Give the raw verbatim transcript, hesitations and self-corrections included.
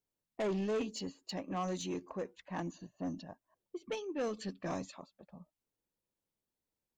A latest technology-equipped cancer center is being built at Guy's Hospital.